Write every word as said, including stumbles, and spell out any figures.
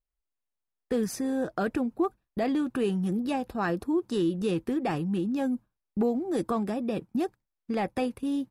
Từ xưa ở Trung Quốc đã lưu truyền những giai thoại thú vị về tứ đại mỹ nhân, bốn người con gái đẹp nhất là Tây Thi,